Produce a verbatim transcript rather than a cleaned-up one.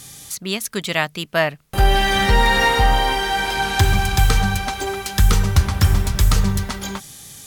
S B S Gujarati પર.